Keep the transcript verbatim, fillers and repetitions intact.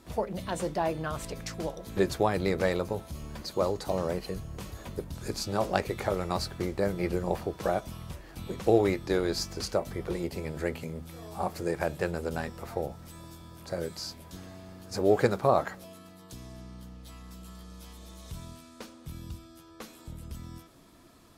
important as a diagnostic tool. It's widely available, it's well tolerated. It's not like a colonoscopy, you don't need an awful prep. We, all we do is to stop people eating and drinking after they've had dinner the night before. So it's, it's a walk in the park.